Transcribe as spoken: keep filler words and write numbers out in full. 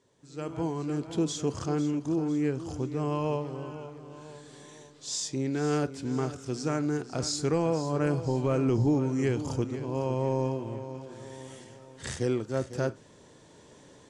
زبان تو سخنگوی خدا، سینت مخزن اسرار هوالهوی خدا. خلقتت